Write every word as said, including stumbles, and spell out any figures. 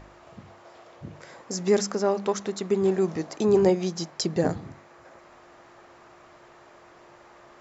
сбер сказал то что тебя не любит и ненавидит тебя